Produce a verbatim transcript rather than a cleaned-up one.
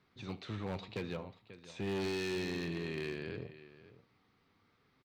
ils ont toujours un truc à dire. C'est...